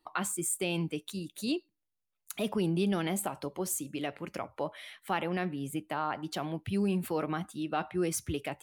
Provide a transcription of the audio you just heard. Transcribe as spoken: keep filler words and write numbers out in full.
assistente Kiki, e quindi non è stato possibile purtroppo fare una visita, diciamo, più informativa, più esplicativa.